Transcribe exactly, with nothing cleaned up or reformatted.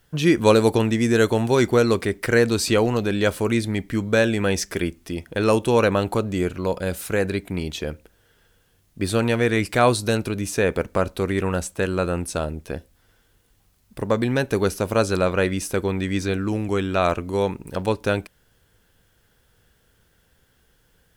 Oggi volevo condividere con voi quello che credo sia uno degli aforismi più belli mai scritti, e l'autore, manco a dirlo, è Friedrich Nietzsche. Bisogna avere il caos dentro di sé per partorire una stella danzante. Probabilmente questa frase l'avrai vista condivisa in lungo e in largo, a volte anche